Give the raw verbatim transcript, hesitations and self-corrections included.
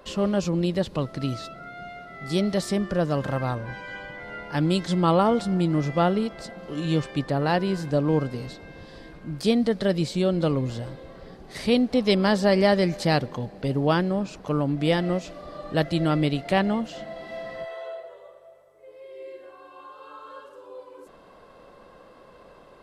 Persones unides pel Crist, gent de sempre del Raval, amics malalts, minusvàlids i hospitalaris de Lourdes, gent de tradició andalusa, gente de más allá del charco, peruanos, colombianos, latinoamericanos.